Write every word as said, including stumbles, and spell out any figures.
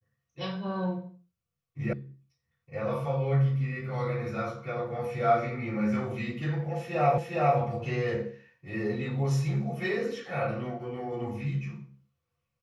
Aham. Ela falou que queria que eu organizasse porque ela confiava em mim, mas eu vi que não confiava, confiava porque eh, ligou cinco vezes, cara, no, no, no vídeo.